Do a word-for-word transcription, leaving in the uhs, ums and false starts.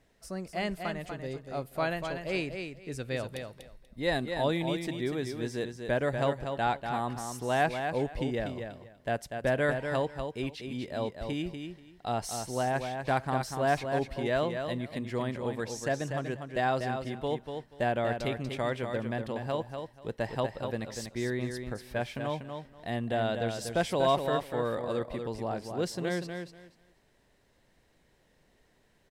counseling and financial aid, uh, financial aid is available. Yeah, and all you need to do is visit betterhelp.com slash OPL. That's betterhelp, H E L P, uh, slash, dot com slash O P L, and you can join over seven hundred thousand people that are taking charge of their mental health with the help of an experienced professional. And uh, there's a special offer for Other People's Lives listeners.